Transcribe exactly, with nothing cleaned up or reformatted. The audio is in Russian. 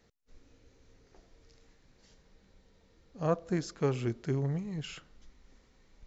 а ты скажи ты умеешь